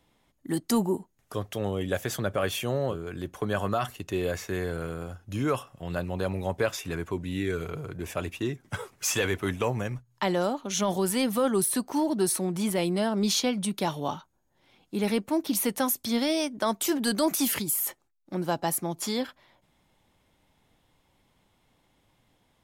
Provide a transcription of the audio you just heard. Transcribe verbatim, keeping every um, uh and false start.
le Togo. Quand on, il a fait son apparition, euh, les premières remarques étaient assez euh, dures. On a demandé à mon grand-père s'il n'avait pas oublié euh, de faire les pieds, s'il n'avait pas eu le temps même. Alors, Jean Rosé vole au secours de son designer Michel Ducarrois. Il répond qu'il s'est inspiré d'un tube de dentifrice. On ne va pas se mentir,